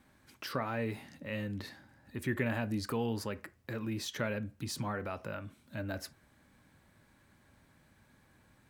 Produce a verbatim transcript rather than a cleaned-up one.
try and if you're going to have these goals, like at least try to be smart about them. And that's